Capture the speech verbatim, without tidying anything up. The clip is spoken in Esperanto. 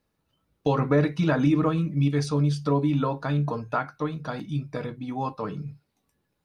Por verki la librojn mi bezonis trovi lokajn kontaktojn kaj intervjuotojn.